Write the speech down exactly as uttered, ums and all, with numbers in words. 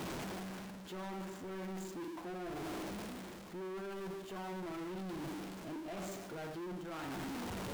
John Florence Nicole, Noel John Marie, and S. Rajendran.